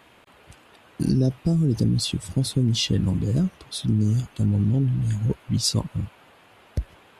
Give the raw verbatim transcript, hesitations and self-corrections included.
La parole est à Monsieur François-Michel Lambert, pour soutenir l'amendement numéro huit cent un.